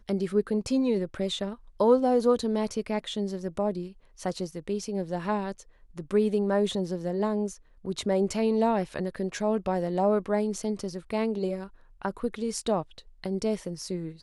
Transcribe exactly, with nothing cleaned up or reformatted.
And if we continue the pressure, all those automatic actions of the body, such as the beating of the heart, the breathing motions of the lungs, which maintain life and are controlled by the lower brain centers of ganglia, are quickly stopped, and death ensues.